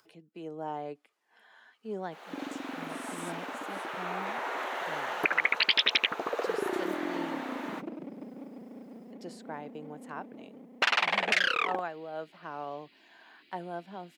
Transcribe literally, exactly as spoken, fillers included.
It could be like, you like Mexico? Just simply describing what's happening. Oh, I love how, I love how